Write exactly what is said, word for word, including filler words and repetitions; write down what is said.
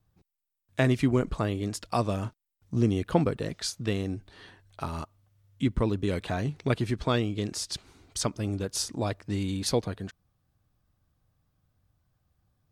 And if you weren't playing against other linear combo decks, then uh, you'd probably be okay. Like if you're playing against something that's like the Sultai Control.